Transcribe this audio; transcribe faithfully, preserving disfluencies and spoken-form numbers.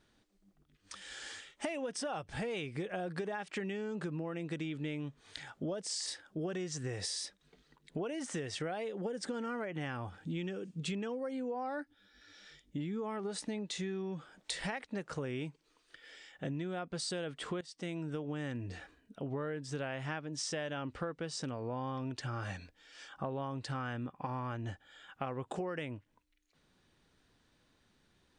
Hey, what's up? Hey, good, uh, good afternoon, good morning, good evening. What's, what is this? What is this, right? What is going on right now? You know, do you know where you are? You are listening to, technically, a new episode of Twisting the Wind. Words that I haven't said on purpose in a long time. A long time on uh, recording.